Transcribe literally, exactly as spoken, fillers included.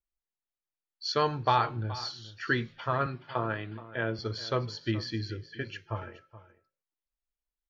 Some botanists treat pond pine as a subspecies of pitch pine.